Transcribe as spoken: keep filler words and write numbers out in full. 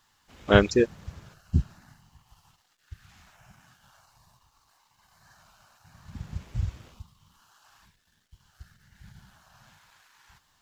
önemli.